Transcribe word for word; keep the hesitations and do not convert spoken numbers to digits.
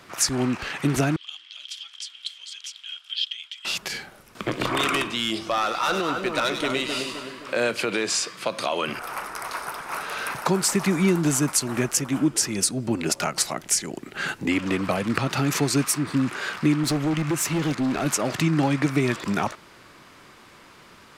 in seinem Amt als Fraktionsvorsitzender bestätigt. Ich nehme die Wahl an und bedanke mich äh, für das Vertrauen. Konstituierende Sitzung der C D U C S U-Bundestagsfraktion. Neben den beiden Parteivorsitzenden nehmen sowohl die bisherigen als auch die neu gewählten ab.